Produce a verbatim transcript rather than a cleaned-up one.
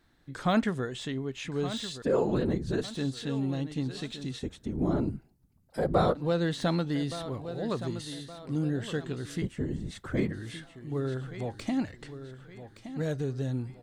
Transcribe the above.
controversy, which was controversy. still in existence still in nineteen sixty sixty-one, about whether some of these, well, all of these lunar circular features, these craters, were volcanic rather than